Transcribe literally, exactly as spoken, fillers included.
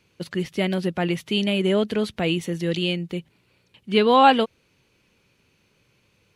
los cristianos de Palestina y de otros países de Oriente. Llevó a los